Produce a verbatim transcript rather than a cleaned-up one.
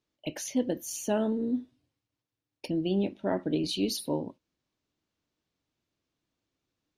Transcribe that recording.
exhibits some convenient properties useful